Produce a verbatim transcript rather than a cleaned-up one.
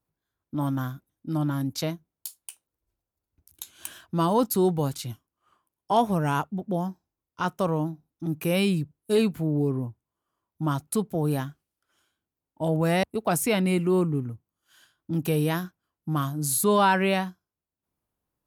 nọ na nọ na nche. Ma otu ụbọchị ọ hụrụ akpụkpọ atụrụ nke eyipụworo ma tụpụ ya. O wee ịkwasị ya n'elu olulu nke ya ma zogharịa